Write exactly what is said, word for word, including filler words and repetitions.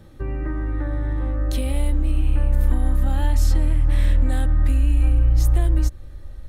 Και μη φοβάσαι να πεις τα μυστικά.